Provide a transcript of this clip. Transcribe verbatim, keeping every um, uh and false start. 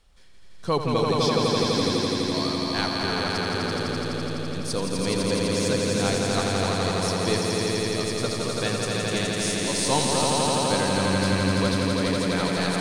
Co-promoting shows on after, and so the main event is second night of his fifth successful event against La Sombra, better known to Western Way as now as